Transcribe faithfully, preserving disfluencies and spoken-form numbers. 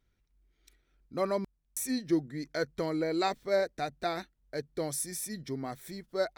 Nɔnɔme si dzogoe etɔ̃ le la ƒe tata etɔ̃ sisi dzomafi ƒe